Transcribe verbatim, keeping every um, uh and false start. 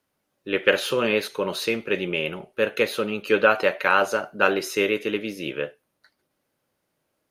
Le persone escono sempre di meno perché sono inchiodate a casa dalle serie televisive.